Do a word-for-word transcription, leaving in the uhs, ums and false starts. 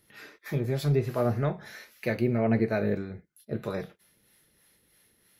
Elecciones anticipadas no, que aquí me van a quitar el, el poder.